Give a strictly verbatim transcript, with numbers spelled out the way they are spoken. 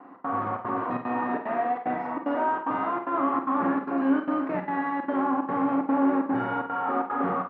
Let's put our arms together.